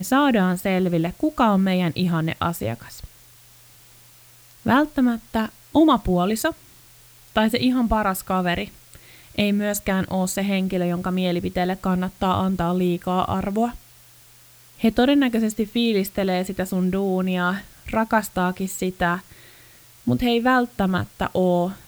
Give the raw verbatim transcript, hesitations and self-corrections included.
saadaan selville, kuka on meidän ihanne asiakas. Välttämättä oma puoliso tai se ihan paras kaveri ei myöskään ole se henkilö, jonka mielipiteelle kannattaa antaa liikaa arvoa. He todennäköisesti fiilistelee sitä sun duunia, rakastaakin sitä, mutta he ei välttämättä ole